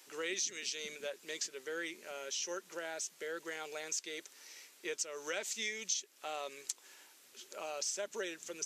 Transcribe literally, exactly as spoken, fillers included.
grazing regime that makes it a very uh, short grass, bare ground landscape. It's a refuge um, uh, separated from the